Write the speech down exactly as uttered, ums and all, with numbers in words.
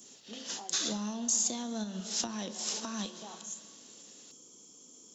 one seven five five